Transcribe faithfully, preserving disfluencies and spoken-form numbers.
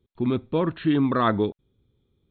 come porci in brago.